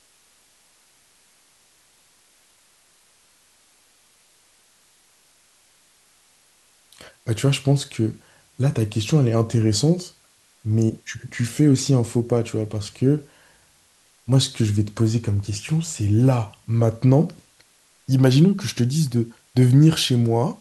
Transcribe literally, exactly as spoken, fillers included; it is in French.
Bah, tu vois, je pense que là, ta question, elle est intéressante, mais tu, tu fais aussi un faux pas, tu vois, parce que moi, ce que je vais te poser comme question, c'est là, maintenant. Imaginons que je te dise de, de venir chez moi